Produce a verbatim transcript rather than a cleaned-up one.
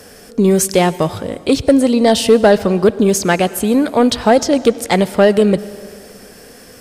News der Woche. Ich bin Selina Schöberl vom Good News Magazin und heute gibt's eine Folge mit